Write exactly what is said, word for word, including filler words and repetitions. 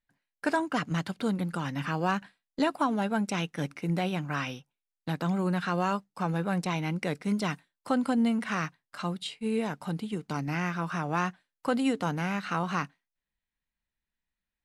ก็ต้องกลับมาทบทวนกันก่อนนะคะว่าแล้วความไว้วางใจเกิดขึ้นได้อย่างไรเราต้องรู้นะคะว่าความไว้วางใจนั้นเกิดขึ้นจากคนคนหนึ่งค่ะเขาเชื่อคนที่อยู่ต่อหน้าเขาค่ะว่าคนที่อยู่ต่อหน้าเขาค่ะ